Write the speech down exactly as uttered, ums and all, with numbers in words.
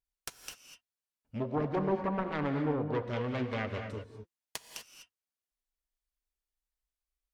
mũgwanja maita manana nĩ mĩrongo ĩtano na ithathatũ.